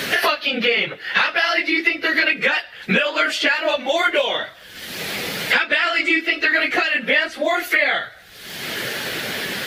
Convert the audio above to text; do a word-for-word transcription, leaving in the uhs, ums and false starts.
fucking game. How badly do you think they're gonna gut Middle-earth's Shadow of Mordor? How badly do you think they're gonna cut Advanced Warfare?